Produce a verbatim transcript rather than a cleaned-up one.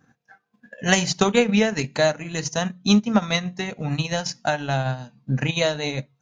La historia y vida de Carril están íntimamente unidas a la ría de